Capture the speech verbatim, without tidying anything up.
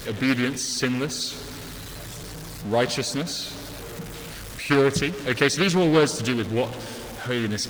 obedience, sinless, righteousness, purity. Okay, so these are all words to do with what holiness